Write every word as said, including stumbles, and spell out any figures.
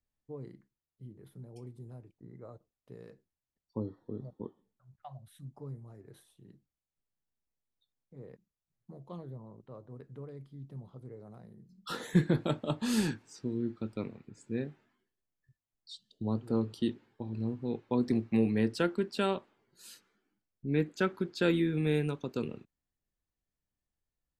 ごいいいですね。オリジナリティがあって、はいはいもうはい。歌もすっごいうまいですし、ええ、もう彼女の歌はどれ、どれ聴いても外れがないですね。そういう方なんですね。またき、あ、なるほど。あ、でももうめちゃくちゃ、めちゃくちゃ有名な方なんで